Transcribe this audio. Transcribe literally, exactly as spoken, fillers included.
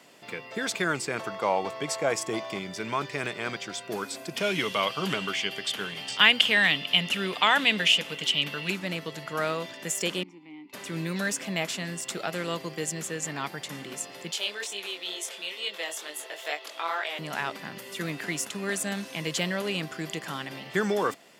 Here's Karen Sanford Gall with Big Sky State Games and Montana Amateur Sports to tell you about her membership experience. I'm Karen, and through our membership with the Chamber, we've been able to grow the State Games event through numerous connections to other local businesses and opportunities. The Chamber C V B's community investments affect our annual outcome through increased tourism and a generally improved economy. Hear more of